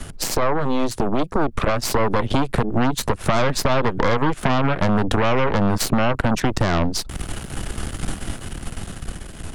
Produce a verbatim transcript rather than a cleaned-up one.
Selwyn used the weekly press so that he could reach the fireside of every farmer and the dweller in the small country towns.